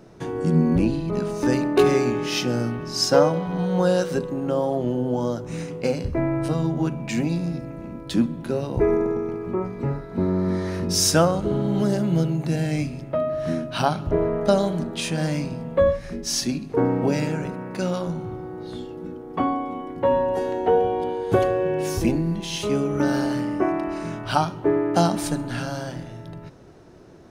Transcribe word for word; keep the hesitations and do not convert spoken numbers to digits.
You need a vacation somewhere that no one ever would dream to go. Somewhere mundane, hop on the train, see where it goes. Finish your ride, hop off and hide.